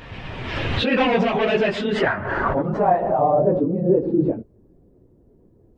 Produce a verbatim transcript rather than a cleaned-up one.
所以当我在后来在思想，我们在呃在主面在思想。